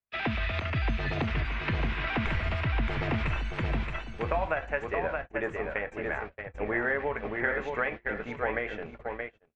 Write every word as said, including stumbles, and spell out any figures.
With all that test data, we did some fancy math, and we were able to compare the strength and deformation